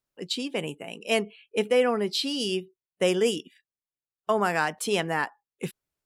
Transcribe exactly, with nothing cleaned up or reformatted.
achieve anything. And if they don't achieve, they leave. Oh my God, T M that. If